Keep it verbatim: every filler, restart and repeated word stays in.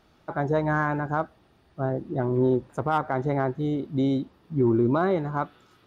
การใช้งานนะครับว่ายังมีสภาพการใช้งานที่ดีอยู่หรือไม่นะครับ